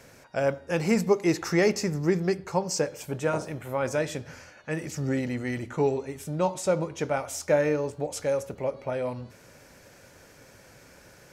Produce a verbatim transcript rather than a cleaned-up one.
Um, and his book is Creative Rhythmic Concepts for Jazz Improvisation. And it's really, really cool. It's not so much about scales, what scales to play on.